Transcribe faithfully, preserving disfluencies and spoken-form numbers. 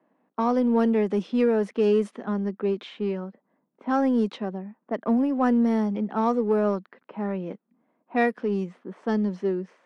All in wonder, the heroes gazed on the great shield, telling each other that only one man in all the world could carry it, Heracles, the son of Zeus.